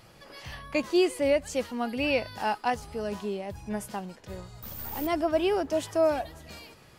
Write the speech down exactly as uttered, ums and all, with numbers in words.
Какие советы тебе помогли а, от Пелагеи, от наставника твоего? Она говорила то, что